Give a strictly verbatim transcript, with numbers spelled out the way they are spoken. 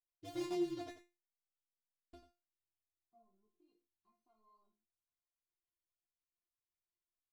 Oh, Luffy asal